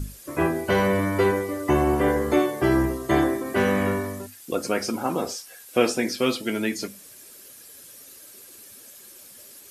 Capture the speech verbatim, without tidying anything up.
Let's make some hummus. First things first, we're going to need some